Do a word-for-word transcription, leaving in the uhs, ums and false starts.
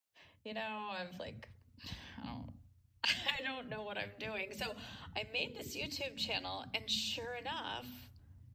you know, I'm like, I don't, I don't know what I'm doing. So I made this YouTube channel, and sure enough,